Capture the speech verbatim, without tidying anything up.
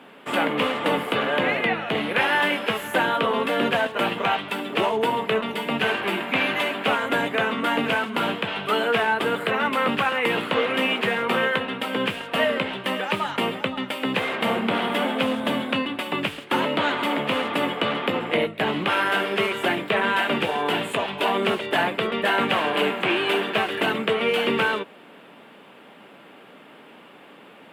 Играй до салона да трап-рап, воу-воу деп худо привиде фонограмма, грамма, баллада хама, поехали джама. Это Манди Санкарбон, Соколута Гитано, Вита Хамбима.